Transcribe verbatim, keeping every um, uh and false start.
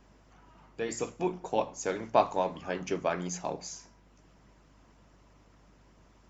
there is a food court selling Bak Kwa behind Giovanni's house